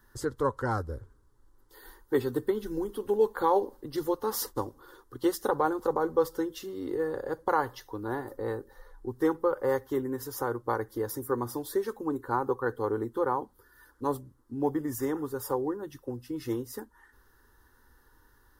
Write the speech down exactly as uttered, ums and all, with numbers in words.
ser trocada? Veja, depende muito do local de votação, porque esse trabalho é um trabalho bastante é, é prático, né? É, o tempo é aquele necessário para que essa informação seja comunicada ao cartório eleitoral, nós mobilizemos essa urna de contingência,